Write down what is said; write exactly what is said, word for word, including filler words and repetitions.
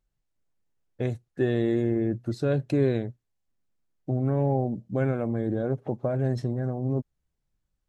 Este, tú sabes que uno, bueno, la mayoría de los papás le enseñan a uno